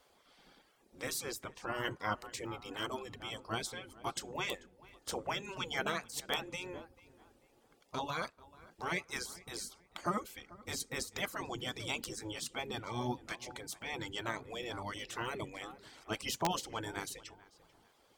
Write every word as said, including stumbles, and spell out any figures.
This is the prime opportunity not only to be aggressive, but to win. To win when you're not spending a lot, right, is is perfect. It's, it's different when you're the Yankees and you're spending all that you can spend and you're not winning, or you're trying to win like you're supposed to win in that situation.